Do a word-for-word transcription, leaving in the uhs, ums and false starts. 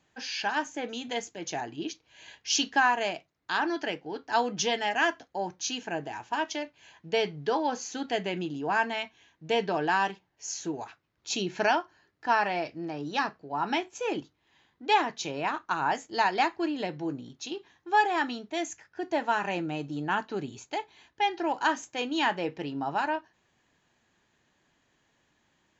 șase mii de specialiști și care anul trecut au generat o cifră de afaceri de două sute de milioane de dolari S U A. Cifră care ne ia cu amețeli. De aceea, azi, la Leacurile Bunicii, vă reamintesc câteva remedii naturiste pentru astenia de primăvară